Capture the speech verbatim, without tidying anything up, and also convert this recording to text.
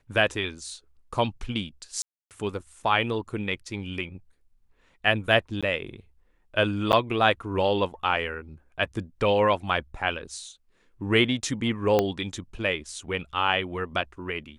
that is complete for the final connecting link, and that lay, a log-like roll of iron, at the door of my palace, ready to be rolled into place when I were but ready.